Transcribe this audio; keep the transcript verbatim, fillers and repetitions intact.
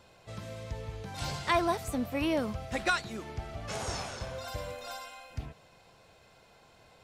I left some for you. I got you!